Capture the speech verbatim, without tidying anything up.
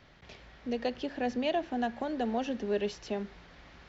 до каких размеров анаконда может вырасти